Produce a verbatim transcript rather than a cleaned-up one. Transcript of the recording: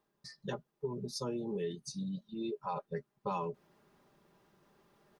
一般雖未至於壓力爆